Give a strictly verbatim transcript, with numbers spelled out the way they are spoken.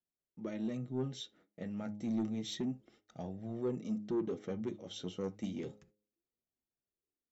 bilinguals, and multilingualism are woven into the fabric of society here.